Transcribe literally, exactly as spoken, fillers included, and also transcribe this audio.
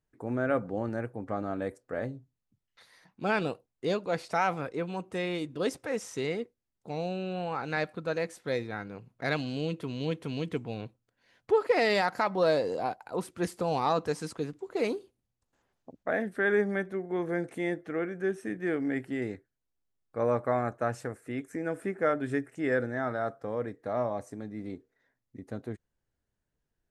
Como era bom, né? Comprar no AliExpress. Mano, eu gostava, eu montei dois P C com na época do AliExpress, já, não. Era muito, muito, muito bom. Por que acabou, é, a- os preços tão altos, essas coisas? Por quê, hein? Mas infelizmente o governo que entrou, ele decidiu meio que colocar uma taxa fixa e não ficar do jeito que era, né? Aleatório e tal, acima de, de tantos.